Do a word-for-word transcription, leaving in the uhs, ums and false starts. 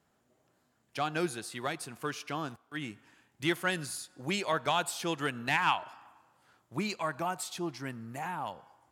John knows this. He writes in First John three, "Dear friends, we are God's children now. We are God's children now.